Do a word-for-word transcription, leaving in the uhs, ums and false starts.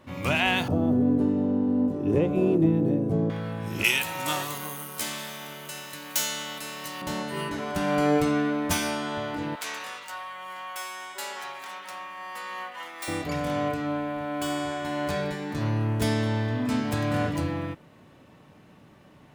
My heart ain't in it anymore.